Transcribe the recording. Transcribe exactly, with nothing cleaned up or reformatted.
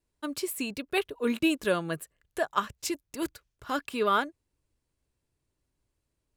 أمۍ چھ سیٹہِ پیٹھ الٹی ترٛٲومٕژ تہٕ اتھ چھ تیُتھ پھکھ یوان۔